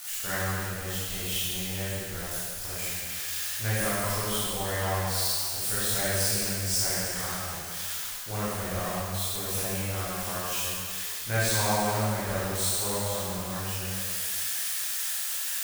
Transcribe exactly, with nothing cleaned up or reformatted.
grounding meditation, meaning every breath of pleasure. And I found Closed Borealis, the first I had seen on this side of the continent, one of my dogs, with hanging on a hardship. And I saw one of my dogs squirrels on the margin.